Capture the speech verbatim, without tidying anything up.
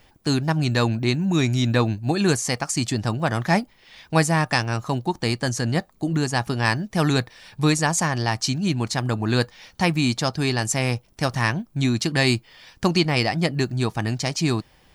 từ năm nghìn đồng đến mười nghìn đồng mỗi lượt xe taxi truyền thống và đón khách. Ngoài ra, cảng hàng không quốc tế Tân Sơn Nhất cũng đưa ra phương án theo lượt với giá sàn là chín nghìn một trăm đồng một lượt thay vì cho thuê làn xe theo tháng như trước đây. Thông tin này đã nhận được nhiều phản ứng trái chiều.